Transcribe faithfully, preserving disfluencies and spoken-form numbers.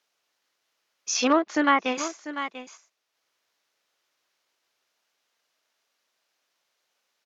下妻です。